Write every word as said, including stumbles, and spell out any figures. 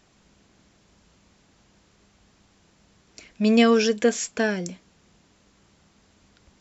меня уже достали